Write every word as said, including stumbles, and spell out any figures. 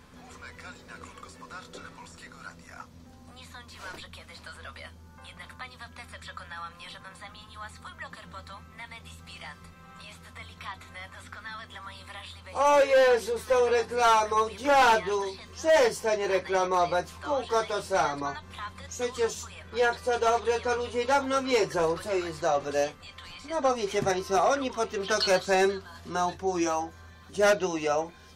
Główne gali nagród gospodarczych Polskiego Radia. Nie sądziłam, że kiedyś to zrobię. Jednak pani w aptece przekonała mnie, żebym zamieniła swój bloker potu na Medispirant. Jest delikatne, doskonałe dla mojej wrażliwej... O Jezu, z tą reklamą, dziadu! Przestań reklamować, w kółko to samo. Przecież jak co dobre, to ludzie dawno wiedzą, co jest dobre. No bo wiecie państwo, oni po tym Tok F M małpują, dziadują.